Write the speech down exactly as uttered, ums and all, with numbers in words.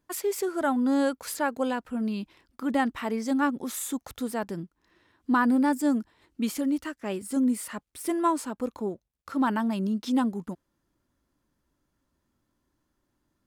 गासै सोहोरावनो खुस्रा गलाफोरनि गोदान फारिजों आं उसु खुथु जादों, मानोना जों बिसोरनि थाखाय जोंनि साबसिन मावसाफोरखौ खोमानांनायनि गिनांगौ दं।